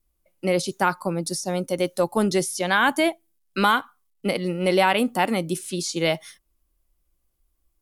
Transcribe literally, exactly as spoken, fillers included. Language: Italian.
nelle città, come giustamente hai detto, congestionate, ma nel, nelle aree interne è difficile.